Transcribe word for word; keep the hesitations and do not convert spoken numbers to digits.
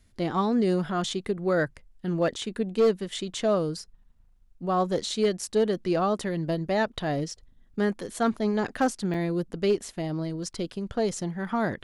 They all knew how she could work and what she could give if she chose, while that she had stood at the altar and been baptized meant that something not customary with the Bates family was taking place in her heart.